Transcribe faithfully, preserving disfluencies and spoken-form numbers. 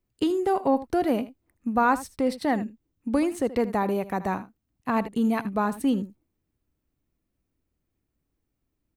ᱤᱧ ᱫᱚ ᱚᱠᱛᱚ ᱨᱮ ᱵᱟᱥ ᱥᱴᱮᱥᱚᱱ ᱵᱟᱹᱧ ᱥᱮᱴᱮᱨ ᱫᱟᱲᱮ ᱟᱠᱟᱫᱟ ᱟᱨ ᱤᱧᱟᱹᱜ ᱵᱟᱥ ᱤᱧ